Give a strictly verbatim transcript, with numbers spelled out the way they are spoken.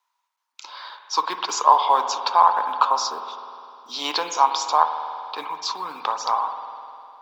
So gibt es auch heutzutage in Košice jeden Samstag den Huzulen-Basar.